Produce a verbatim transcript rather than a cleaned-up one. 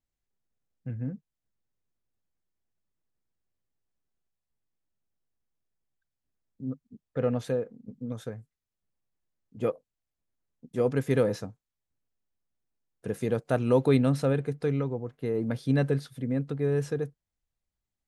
Ujú. No- pero no sé, no sé. Yo, yo prefiero eso. Prefiero estar loco y no saber que estoy loco, porque imagínate el sufrimiento que debe ser esto.